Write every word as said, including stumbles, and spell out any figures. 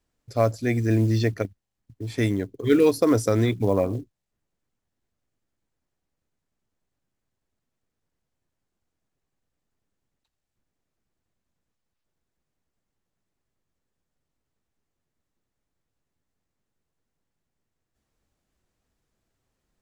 Tatile gidelim diyecek kadar şeyin yok. Öyle olsa mesela neyi kovalardın?